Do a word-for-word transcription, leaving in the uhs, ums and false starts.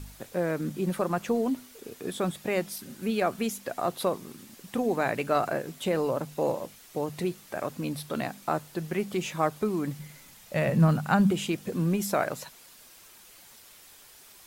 um, information som spreds via visst alltså trovärdiga källor på, på Twitter åtminstone, att British Harpoon, eh, någon anti-ship missiles,